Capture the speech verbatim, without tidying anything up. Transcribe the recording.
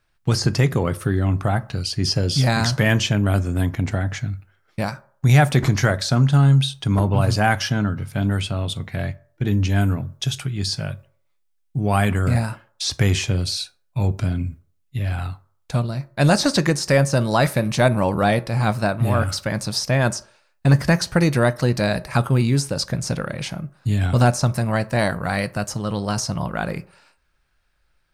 What's the takeaway for your own practice? He says yeah. expansion rather than contraction. Yeah. We have to contract sometimes to mobilize mm-hmm. action or defend ourselves, okay? But in general, just what you said, wider, yeah. spacious, open, yeah. Totally. And that's just a good stance in life in general, right? To have that more yeah. expansive stance. And it connects pretty directly to how can we use this consideration? Yeah. Well, that's something right there, right? That's a little lesson already.